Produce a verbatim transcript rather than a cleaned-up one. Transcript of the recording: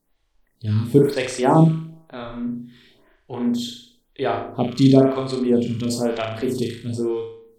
ja, fünf, sechs Jahren ähm, und ja, habe die dann konsumiert und das halt dann richtig. Also